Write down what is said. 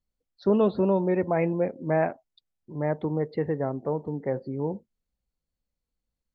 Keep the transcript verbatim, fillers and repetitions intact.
सुनो सुनो मेरे माइंड में, मैं मैं तुम्हें अच्छे से जानता हूँ तुम कैसी हो।